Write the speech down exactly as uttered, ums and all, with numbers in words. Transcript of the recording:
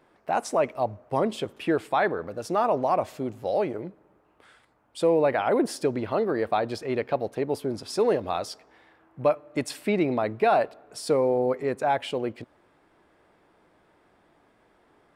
That's like a bunch of pure fiber, but that's not a lot of food volume. So like I would still be hungry if I just ate a couple tablespoons of psyllium husk, but it's feeding my gut, so it's actually